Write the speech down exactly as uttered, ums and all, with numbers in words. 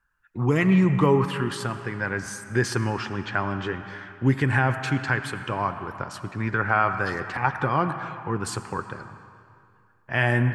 When you go through something that is this emotionally challenging, we can have two types of dog with us. We can either have the attack dog or the support dog. And